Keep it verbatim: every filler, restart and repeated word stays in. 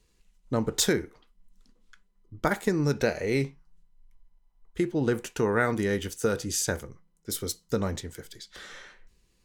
Number two, back in the day, people lived to around the age of thirty-seven. This was the nineteen fifties.